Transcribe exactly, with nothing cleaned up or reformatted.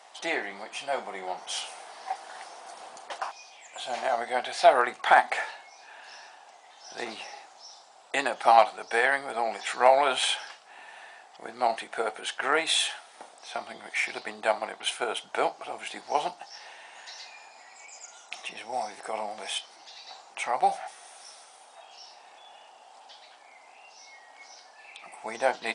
steering, which nobody wants. So now we're going to thoroughly pack the inner part of the bearing with all its rollers with multi-purpose grease, something which should have been done when it was first built but obviously wasn't, which is why we've got all this trouble. We don't need